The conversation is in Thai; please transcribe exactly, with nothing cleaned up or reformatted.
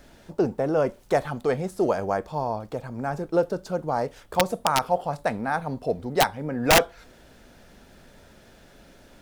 ตื่นเต้นเลยแกทำตัวเองให้สวยไว้พอแกทำหน้าเลิศเชิดไว้เขาสปาเข้าคอร์สแต่งหน้าทำผมทุกอย่างให้มันเลิศ